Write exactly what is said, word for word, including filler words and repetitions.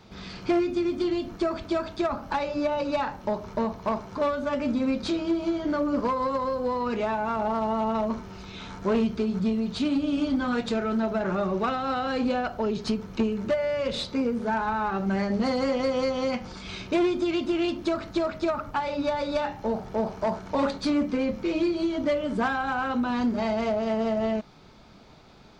Ведь-ведь-ведь, тёх-тёх-тёх, ай-я-я, ох-ох-ох, козак дівчину говоря. Ой, ти, дівчино, чорнобровая, ой, чи підеш ти за мене? Ведь-ведь-ведь, тьох-тьох-тьох, ай-я-я, ох-ох-ох, ох, чи ти підеш за мене?